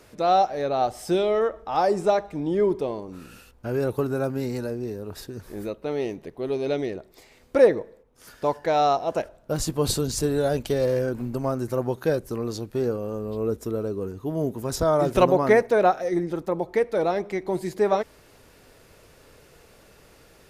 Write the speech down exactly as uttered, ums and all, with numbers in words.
Era Sir Isaac Newton. È vero, quello della mela, è vero, sì. Esattamente, quello della mela. Prego, tocca a te. Là si possono inserire anche domande trabocchetto, non lo sapevo, non ho letto le regole. Comunque, facciamo il trabocchetto era, il trabocchetto era anche, consisteva anche